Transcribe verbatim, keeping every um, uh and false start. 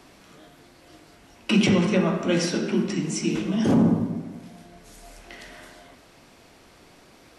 che ci portiamo appresso tutti insieme.